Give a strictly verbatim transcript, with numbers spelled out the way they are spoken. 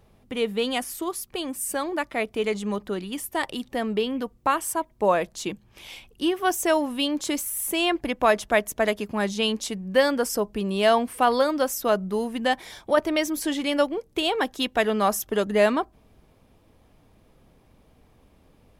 prevêem a suspensão da carteira de motorista e também do passaporte. E você, ouvinte, sempre pode participar aqui com a gente, dando a sua opinião, falando a sua dúvida, ou até mesmo sugerindo algum tema aqui para o nosso programa.